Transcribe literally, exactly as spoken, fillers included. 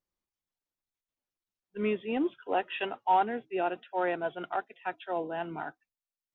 The museum's collection honors the auditorium as an architectural landmark.